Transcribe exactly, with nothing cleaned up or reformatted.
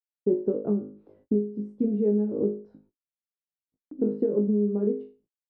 Je to, a my s tím žijeme od, prostě od malička.